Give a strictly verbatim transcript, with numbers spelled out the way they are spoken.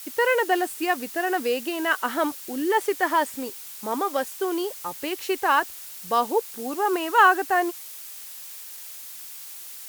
वितरणदलस्य वितरणवेगेन अहम् उल्लसितः अस्मि। मम वस्तूनि अपेक्षितात् बहु पूर्वमेव आगतानि।